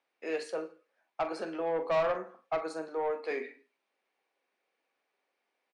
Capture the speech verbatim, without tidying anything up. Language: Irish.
úsal, agus an leor garam agus an leor dú.